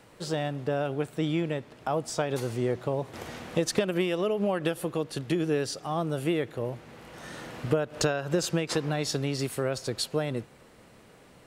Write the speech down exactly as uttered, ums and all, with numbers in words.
And uh, with the unit outside of the vehicle. It's going to be a little more difficult to do this on the vehicle, but uh, this makes it nice and easy for us to explain it.